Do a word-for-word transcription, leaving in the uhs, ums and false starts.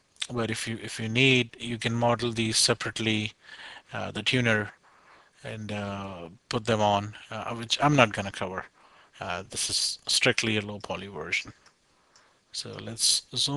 but if you if you need, you can model these separately, uh, the tuner, and uh, put them on, uh, which I'm not going to cover. Uh, this is strictly a low poly version. So let's zoom